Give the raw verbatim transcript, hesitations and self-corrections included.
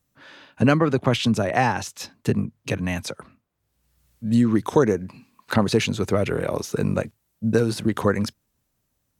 A number of the questions I asked didn't get an answer. You recorded conversations with Roger Ailes, and like those recordings,